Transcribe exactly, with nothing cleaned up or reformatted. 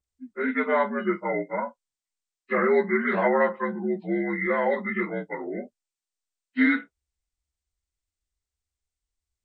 सही कहता आपने देखा होगा, चाहे वो दिल्ली हावड़ा ट्रंक रूट हो या और भी जगहों पर हो, कि